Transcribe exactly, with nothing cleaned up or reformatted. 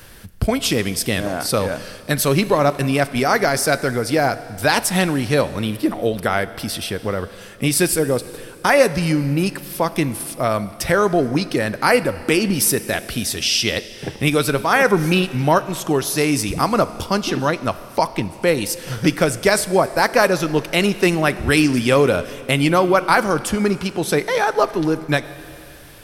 point shaving scandal. Yeah, so, yeah. and so he brought up, and the F B I guy sat there and goes, yeah, that's Henry Hill. And he, you know, old guy, piece of shit, whatever. And he sits there and goes, I had the unique fucking um, terrible weekend. I had to babysit that piece of shit. And he goes, and if I ever meet Martin Scorsese, I'm going to punch him right in the fucking face, because guess what? That guy doesn't look anything like Ray Liotta. And you know what? I've heard too many people say, hey, I'd love to live next